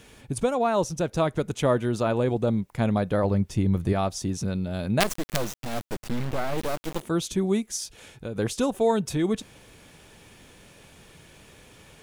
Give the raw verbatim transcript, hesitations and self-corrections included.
It's been a while since I've talked about the Chargers. I labeled them kind of my darling team of the offseason, uh, and that's because half the team died after the first two weeks. Uh, they're still four and two, which